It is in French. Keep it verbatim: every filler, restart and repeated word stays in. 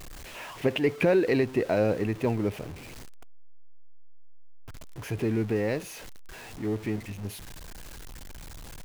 En fait, l'école, elle était, euh, elle était anglophone. Donc c'était l'E B S, European Business